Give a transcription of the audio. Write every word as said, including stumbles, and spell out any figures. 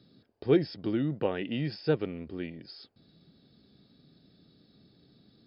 Place blue by E seven, please.